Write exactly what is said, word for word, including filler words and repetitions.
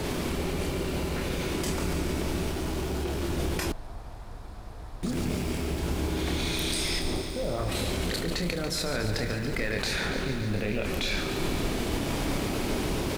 Yeah, let's go take it outside and take a look at it in the daylight.